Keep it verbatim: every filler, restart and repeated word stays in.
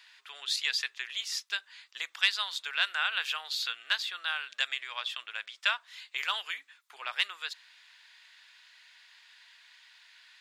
aussi à cette liste les présences de l'A N A, l'Agence nationale d'amélioration de l'habitat, et l'ANRU pour la rénovation.